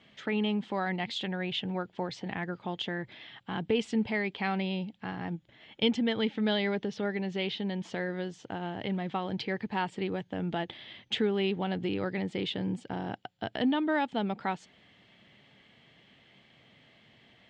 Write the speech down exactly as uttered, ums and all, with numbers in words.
training for our next generation workforce in agriculture, uh, based in Perry County. I'm intimately familiar with this organization and serve as uh, in my volunteer capacity with them, but truly one of the organizations, uh, a number of them across